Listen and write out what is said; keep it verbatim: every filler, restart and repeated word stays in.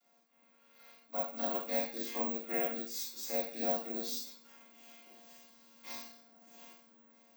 Mathematical factors from the pyramids, said the alchemist.